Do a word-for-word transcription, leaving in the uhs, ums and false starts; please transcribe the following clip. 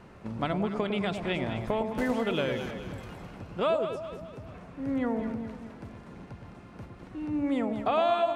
Maar dan moet ik gewoon niet gaan springen. Gewoon puur voor de leuk. Rood! Miauw. Miauw. Oh!